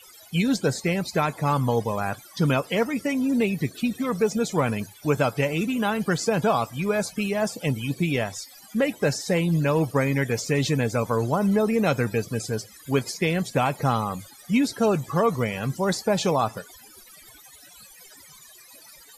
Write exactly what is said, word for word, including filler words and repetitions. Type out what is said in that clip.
Use the Stamps dot com mobile app to mail everything you need to keep your business running with up to eighty-nine percent off U S P S and U P S. Make the same no-brainer decision as over one million other businesses with Stamps dot com. Use code PROGRAM for a special offer.